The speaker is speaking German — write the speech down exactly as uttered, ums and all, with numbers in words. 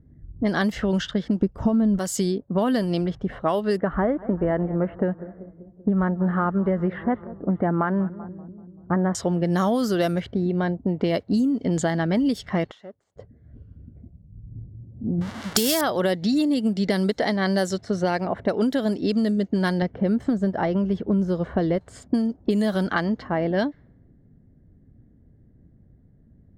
in Anführungsstrichen bekommen, was sie wollen, nämlich die Frau will gehalten werden, die möchte jemanden haben, der sie schätzt, und der Mann andersrum genauso, der möchte jemanden, der ihn in seiner Männlichkeit schätzt. Der oder diejenigen, die dann miteinander sozusagen auf der unteren Ebene miteinander kämpfen, sind eigentlich unsere verletzten inneren Anteile,